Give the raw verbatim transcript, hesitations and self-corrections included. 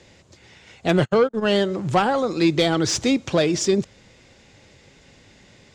And the herd ran violently down a steep place in